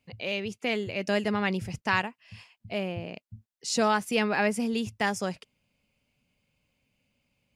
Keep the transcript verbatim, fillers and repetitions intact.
eh, viste el, eh, todo el tema manifestar. Eh, yo hacía a veces listas o